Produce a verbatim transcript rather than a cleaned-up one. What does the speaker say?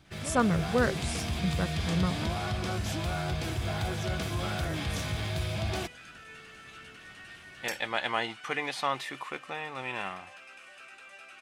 Some are worse, interrupted my mother. Am I, am I putting this on too quickly? Let me know.